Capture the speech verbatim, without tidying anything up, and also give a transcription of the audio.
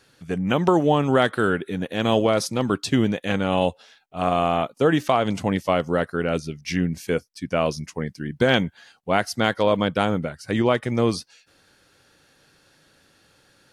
the number one record in the N L West, number two in the N L, uh, thirty-five and twenty-five record as of June fifth, twenty twenty-three. Ben, wax smack, I love my Diamondbacks. How you liking those